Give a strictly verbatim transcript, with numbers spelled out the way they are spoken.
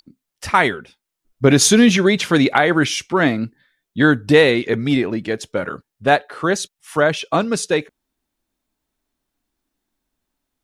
tired. But as soon as you reach for the Irish Spring, your day immediately gets better. That crisp, fresh, unmistakable